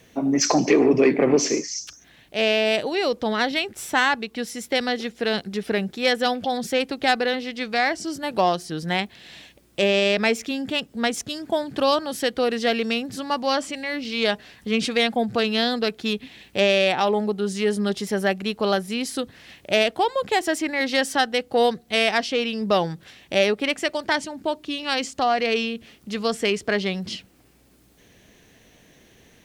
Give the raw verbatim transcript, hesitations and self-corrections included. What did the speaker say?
nesse conteúdo aí para vocês. É, Wilton, a gente sabe que o sistema de, fran- de franquias é um conceito que abrange diversos negócios, né? É, mas, que, mas que encontrou nos setores de alimentos uma boa sinergia. A gente vem acompanhando aqui é, ao longo dos dias Notícias Agrícolas isso. É, como que essa sinergia se adequou é, a Xerimbão? É, eu queria que você contasse um pouquinho a história aí de vocês pra gente.